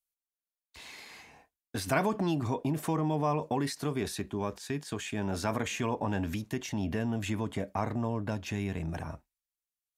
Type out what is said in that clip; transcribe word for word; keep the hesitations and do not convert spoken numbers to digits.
Zdravotník ho informoval o Listrově situaci, což jen završilo onen výtečný den v životě Arnolda J. Rimra.